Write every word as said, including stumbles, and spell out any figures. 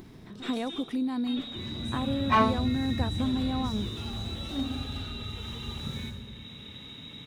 हायाव खोख्लैनानै आरो बेयावनो गाफ्लांनायाव आं